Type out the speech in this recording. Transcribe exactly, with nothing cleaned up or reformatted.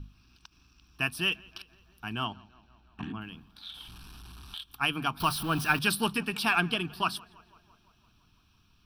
That's it. I know. I'm learning. I even got plus ones. I just looked at the chat. I'm getting plus